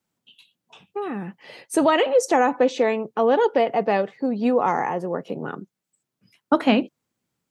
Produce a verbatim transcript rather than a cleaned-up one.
Yeah. So why don't you start off by sharing a little bit about who you are as a working mom? Okay.